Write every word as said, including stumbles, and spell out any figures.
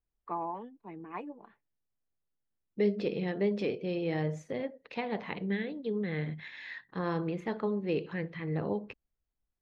có thoải mái không ạ? Bên chị hả? Bên chị thì ờ, sếp khá là thoải mái, nhưng mà ờ, miễn sao công việc hoàn thành là ok.